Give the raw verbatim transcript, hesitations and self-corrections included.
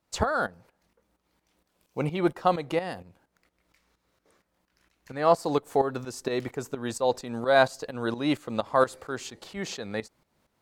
turn when he would come again. And they also look forward to this day because of the resulting rest and relief from the harsh persecution they